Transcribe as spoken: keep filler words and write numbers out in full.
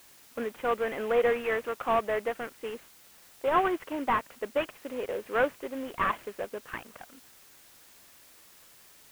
When the children in later years recalled their different feasts, they always came back to the baked potatoes roasted in the ashes of the pine cones.